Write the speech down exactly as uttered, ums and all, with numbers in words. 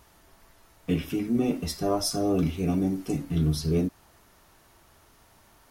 El filme está basado ligeramente en los eventos